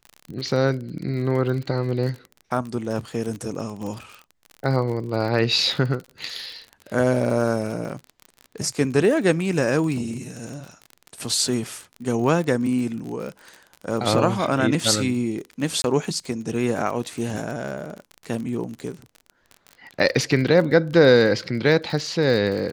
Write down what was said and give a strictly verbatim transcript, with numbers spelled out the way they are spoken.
مساء النور، انت عامل ايه؟ الحمد لله بخير. انت ايه الاخبار؟ اه والله عايش. آه اسكندرية جميلة قوي. آه في الصيف جواها جميل. اه وبصراحة انا حقيقي فعلا. نفسي نفسي اروح اسكندرية اقعد فيها كام يوم كده. آه، اسكندرية بجد، آه، اسكندرية تحس